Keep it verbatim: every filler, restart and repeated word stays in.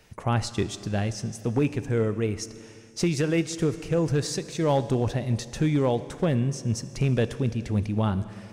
Christchurch today, since the week of her arrest, she's alleged to have killed her six-year-old daughter and two-year-old twins in September twenty twenty-one.